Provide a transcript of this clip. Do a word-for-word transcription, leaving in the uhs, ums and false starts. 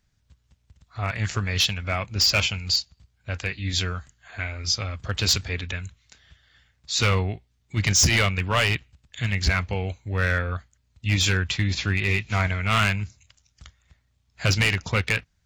uh, information about the sessions that that user has uh, participated in. So we can see on the right an example where user two three eight nine zero nine has made a click it